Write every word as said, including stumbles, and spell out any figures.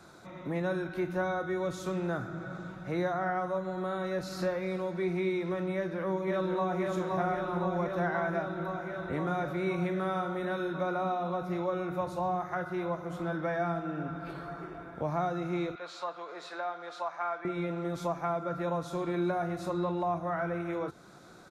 من الكتاب والسنة هي أعظم ما يستعين به من يدعو إلى الله سبحانه وتعالى لما فيهما من البلاغة والفصاحة وحسن البيان. وهذه قصة إسلام صحابي من صحابة رسول الله صلى الله عليه وسلم.